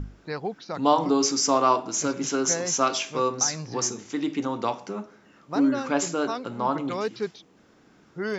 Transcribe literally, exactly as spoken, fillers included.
Among those who sought out the services of such firms was a Filipino doctor who requested anonymity.